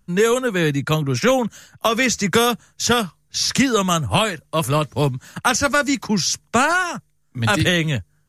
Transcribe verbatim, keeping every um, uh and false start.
nævneværdig konklusion, og hvis de gør, så skider man højt og flot på dem. Altså, hvad vi kunne spare Men af det... penge.